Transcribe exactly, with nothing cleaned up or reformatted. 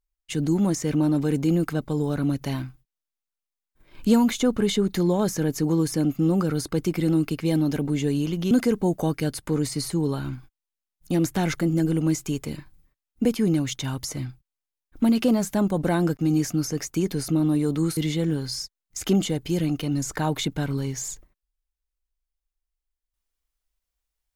šių dūmuose ir mano vardinių kvepalų aromate. Jau anksčiau prašiau tylos ir atsigulusi ant nugaros patikrinau kiekvieno drabužio ilgį, nukirpau kokį atspurusį siūlą. Joms tarškant negaliu mąstyti, bet jų neužčiaupsi. Manekenės tampo brangakmeniais nusakstytus mano juodus ir želius, skimčio apyrankėmis, kaukši perlais.